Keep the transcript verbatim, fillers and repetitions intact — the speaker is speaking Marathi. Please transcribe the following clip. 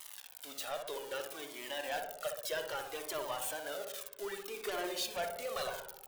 तुझ्या तोंडातून येणाऱ्या कच्च्या कांद्याच्या वासानं उलटी करावीशी वाटते मला.